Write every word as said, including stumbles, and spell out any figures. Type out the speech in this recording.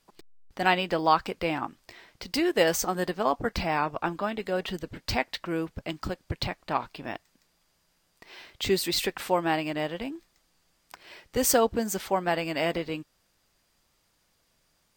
then I need to lock it down. To do this, on the Developer tab, I'm going to go to the Protect group and click Protect Document. Choose Restrict Formatting and Editing. This opens the Formatting and Editing.